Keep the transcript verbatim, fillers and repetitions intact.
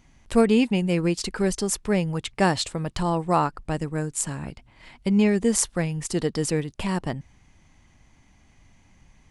Toward evening they reached a crystal spring which gushed from a tall rock by the roadside, and near this spring stood a deserted cabin.